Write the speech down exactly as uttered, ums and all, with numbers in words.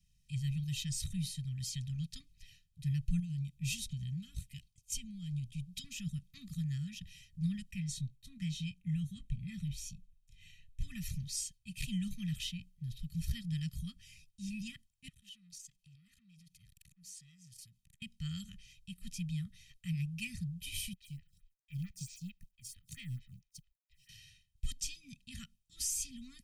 Les avions de chasse russes dans le ciel de l'OTAN, de la Pologne jusqu'au Danemark, témoignent du dangereux engrenage dans lequel sont engagés l'Europe et la Russie. Pour la France, écrit Laurent Larcher, notre confrère de la Croix, il y a urgence et l'armée de terre française se prépare, écoutez bien, à la guerre du futur. Elle anticipe et se réinvente. Poutine ira aussi loin